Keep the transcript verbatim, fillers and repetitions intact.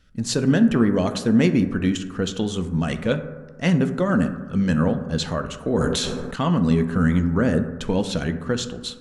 In sedimentary rocks, there may be produced crystals of mica and of garnet, a mineral as hard as quartz, commonly occurring in red twelve-sided crystals.